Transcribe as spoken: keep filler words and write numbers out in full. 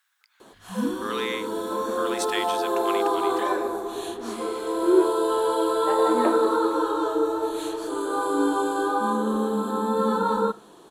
early early stages of twenty twenty-two.